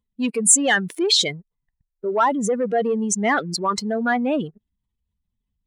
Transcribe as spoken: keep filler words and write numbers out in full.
You can see I'm fishing, but why does everybody in these mountains want to know my name?"